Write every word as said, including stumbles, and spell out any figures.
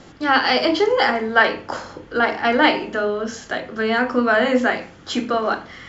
yeah I actually I like co~ like I like those like vanilla cone but then it's like cheaper what